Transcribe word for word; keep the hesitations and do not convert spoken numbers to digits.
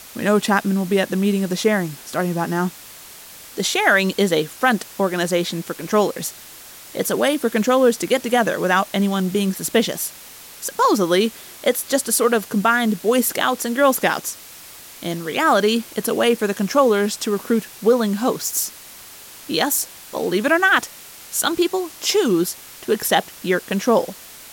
We know Chapman will be at the meeting of the Sharing, starting about now. The Sharing is a front organization for controllers. It's a way for controllers to get together without anyone being suspicious. Supposedly, it's just a sort of combined Boy Scouts and Girl Scouts. In reality, it's a way for the controllers to recruit willing hosts. Yes, believe it or not, some people choose to accept your control.